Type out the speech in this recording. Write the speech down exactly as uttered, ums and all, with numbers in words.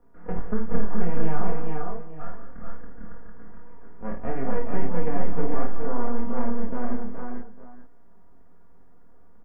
Anyway, thank you guys so much for all the time.